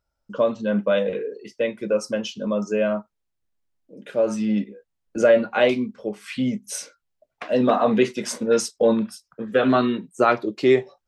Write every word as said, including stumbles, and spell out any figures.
Kontinent, weil ich denke, dass Menschen immer sehr quasi seinen eigenen Profit immer am wichtigsten ist. Und wenn man sagt, okay,